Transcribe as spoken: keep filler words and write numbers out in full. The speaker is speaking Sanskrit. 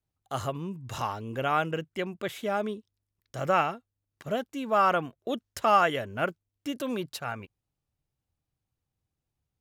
अहं भाङ्ग्रानृत्यं पश्यामि तदा प्रतिवारम् उत्थाय नर्तितुम् इच्छामि।